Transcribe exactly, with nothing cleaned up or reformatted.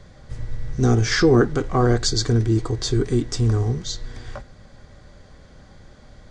Now to short, but Rx is going to be equal to eighteen ohms.